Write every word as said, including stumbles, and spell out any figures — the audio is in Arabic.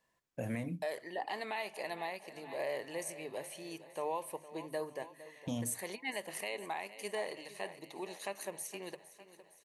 فاهماني؟ آه، لا انا معاك، انا معاك ان يبقى لازم يبقى فيه توافق بين ده وده. بس مم. خلينا نتخيل معاك كده اللي خد، بتقول خد خمسين وده